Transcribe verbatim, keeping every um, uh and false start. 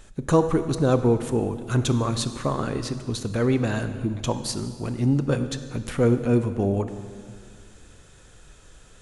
The culprit was now brought forward, and to my surprise it was the very man whom Thompson, when in the boat, had thrown overboard.